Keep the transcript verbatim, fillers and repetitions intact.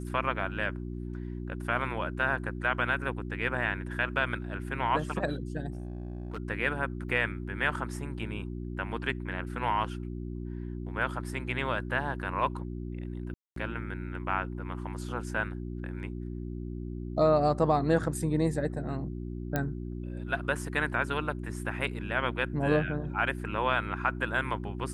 تتفرج على اللعبة. كانت فعلا وقتها كانت لعبة نادرة، وكنت جايبها يعني تخيل بقى من ألفين ده وعشرة فعلا فعلا. كنت جايبها بكام؟ ب مية وخمسين جنيه. انت مدرك من ألفين وعشرة و150 جنيه وقتها كان رقم، يعني انت بتتكلم من بعد من خمستاشر سنة، فاهمني؟ اه اه طبعا مية وخمسين جنيه ساعتها اه فعلا. لا بس كانت عايز اقول لك تستحق اللعبة بجد. الموضوع فعلا. عارف اللي هو انا لحد الان ما ببص